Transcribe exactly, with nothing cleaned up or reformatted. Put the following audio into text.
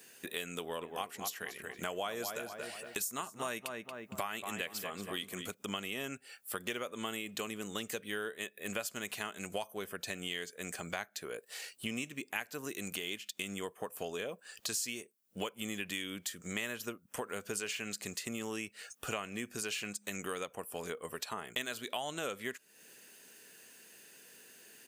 in the world of options trading. Now, why is that? It's not like buying index funds where you can put the money in, forget about the money, don't even link up your investment account and walk away for ten years and come back to it. You need to be actively engaged in your portfolio to see what you need to do to manage the positions, continually put on new positions, and grow that portfolio over time. And as we all know, if you're